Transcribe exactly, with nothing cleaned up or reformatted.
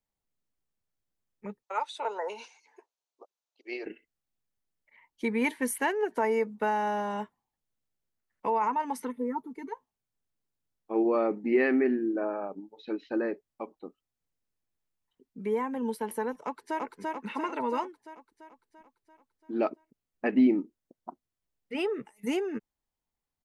ما تعرفش ولا ايه؟ كبير. كبير في السن؟ طيب آه، هو عمل مسرحيات وكده؟ هو بيعمل آه، مسلسلات اكتر. بيعمل مسلسلات اكتر اكتر محمد رمضان؟ لا، قديم. قديم قديم.